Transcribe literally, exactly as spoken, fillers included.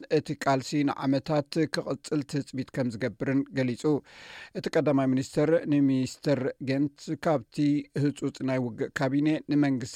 እቲ ቃልሲ ንዓመታት ክቕጽል ትጽቢት ከም ዝገብርን ገሊጹ እቲ ቀዳማይ ሚኒስተር ንሚስተር ጌንት ካብቲ ህጹጽ ናይ ውግእ ካቢነ ንመንግስቲ